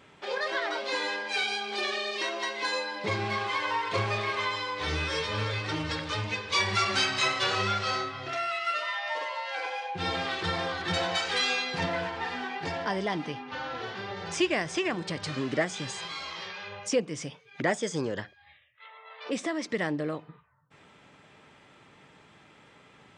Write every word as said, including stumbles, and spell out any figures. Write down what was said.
Adelante. Siga, siga, muchacho. Gracias. Siéntese. Gracias, señora. Estaba esperándolo.